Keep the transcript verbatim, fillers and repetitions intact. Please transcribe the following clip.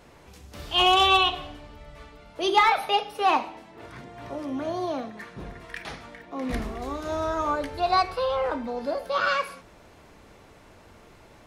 Eh, we gotta fix it. Oh man. Oh no, is it a terrible disaster?